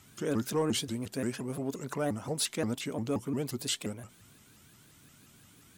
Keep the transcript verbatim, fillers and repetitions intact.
Voor elektronische dingen tegen bijvoorbeeld een klein handscannertje om documenten te scannen.